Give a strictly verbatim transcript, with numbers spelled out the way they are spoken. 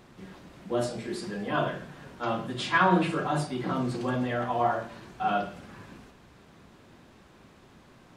less intrusive than the other. Um, the challenge for us becomes when there are uh,